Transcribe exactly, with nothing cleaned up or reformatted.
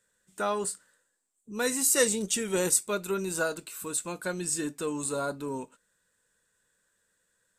e tal. Mas e se a gente tivesse padronizado que fosse uma camiseta usado